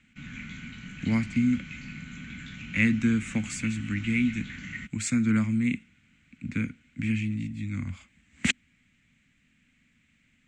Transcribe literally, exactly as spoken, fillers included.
Working Aid Forces Brigade au sein de l'armée de Virginie du Nord.